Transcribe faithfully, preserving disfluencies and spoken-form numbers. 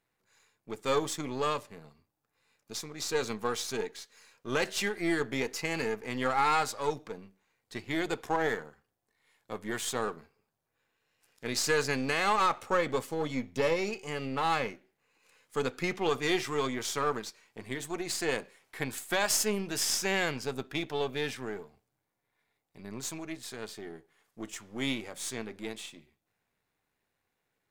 with those who love him. Listen to what he says in verse six. Let your ear be attentive and your eyes open to hear the prayer of your servant. And he says, and now I pray before you day and night for the people of Israel, your servants. And here's what he said, confessing the sins of the people of Israel. And then listen what he says here, which we have sinned against you.